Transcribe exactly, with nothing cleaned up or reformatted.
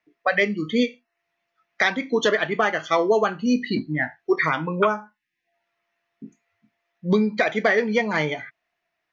ประเด็นอยู่ที่การที่กูจะไปอธิบายกับเขาว่าวันที่ผิดเนี่ยกูถามมึงว่ามึงจะอธิบายเรื่องนี้ยังไงอ่ะ